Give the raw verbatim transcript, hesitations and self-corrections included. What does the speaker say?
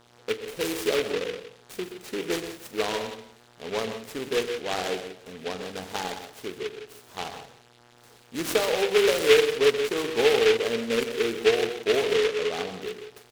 a acacia wood, two cubits long and one cubit wide and one and a half cubits high. You shall overlay it with pure gold and make a gold border around it.